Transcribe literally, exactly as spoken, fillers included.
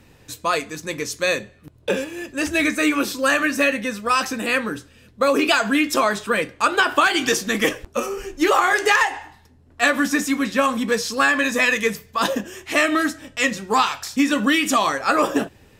Spite, this nigga sped. This nigga said he was slamming his head against rocks and hammers. Bro, he got retard strength. I'm not fighting this nigga. You heard that? Ever since he was young, he been slamming his head against hammers and rocks. He's a retard. I don't...